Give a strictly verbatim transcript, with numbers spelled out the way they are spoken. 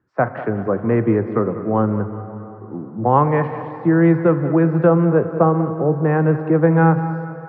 sections, like maybe it's sort of one longish series of wisdom that some old man is giving us,